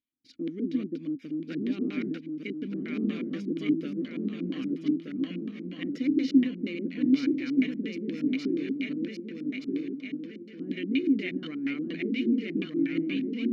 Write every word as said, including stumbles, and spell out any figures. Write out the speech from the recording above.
Originally the month of Adar is the month of the month of and take this name and write out every every every underneath that right, underneath that right.